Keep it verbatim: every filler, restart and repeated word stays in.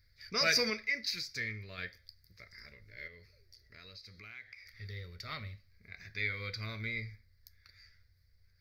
Not but, someone interesting like, I don't know, Aleister Black. Hideo Itami. Yeah, Hideo Itami.